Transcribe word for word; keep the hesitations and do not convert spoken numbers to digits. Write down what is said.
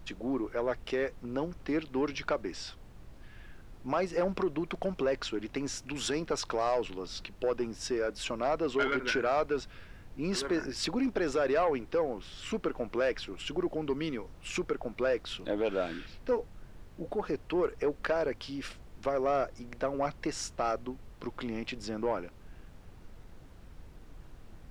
seguro, ela quer não ter dor de cabeça. Mas é um produto complexo, ele tem duzentas cláusulas que podem ser adicionadas ou é retiradas. Em é seguro empresarial, então, super complexo. Seguro condomínio, super complexo. É verdade. Então, o corretor é o cara que vai lá e dá um atestado para o cliente dizendo, olha,